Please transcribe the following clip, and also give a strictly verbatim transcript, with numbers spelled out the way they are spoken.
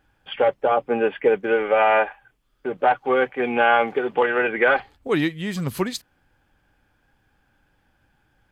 strapped up and just get a bit of, uh, bit of back work and um, get the body ready to go. What, are you using the footies?